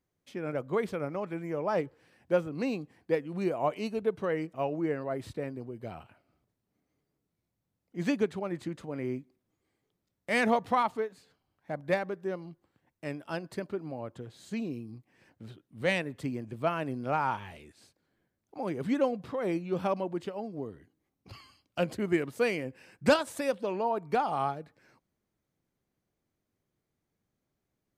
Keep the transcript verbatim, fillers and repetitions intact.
and the grace and anointing in your life doesn't mean that we are eager to pray or we're in right standing with God. Ezekiel twenty-two, twenty-eight, and her prophets have dabbed them in untempered mortar, seeing vanity and divining lies. Come on, if you don't pray, you'll hum up with your own word unto them, saying, thus saith the Lord God,